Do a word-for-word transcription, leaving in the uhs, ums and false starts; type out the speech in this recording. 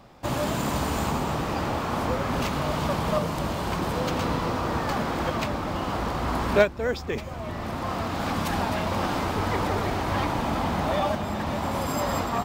They're thirsty.